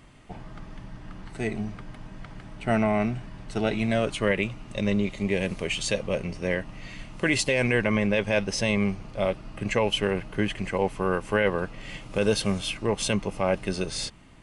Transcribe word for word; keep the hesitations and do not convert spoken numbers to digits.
thing turn on to let you know it's ready, and then you can go ahead and push the set buttons there. Pretty standard. I mean, they've had the same uh, controls for cruise control for forever, but this one's real simplified because it's